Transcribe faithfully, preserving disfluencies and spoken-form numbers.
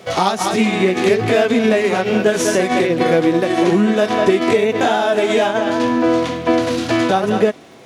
ஆஸ்தியை கேட்கவில்லை, அந்தஸ்தை கேட்கவில்லை, உள்ளத்தை கேட்டாரையா தங்க